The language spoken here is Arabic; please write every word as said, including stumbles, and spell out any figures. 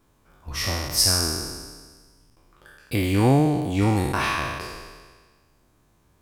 وشونسان. اليوم يوم الأحد.